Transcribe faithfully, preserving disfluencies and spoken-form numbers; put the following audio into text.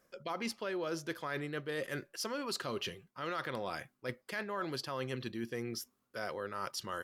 Bobby's play was declining a bit, and some of it was coaching. I'm not going to lie. Like, Ken Norton was telling him to do things that were not smart.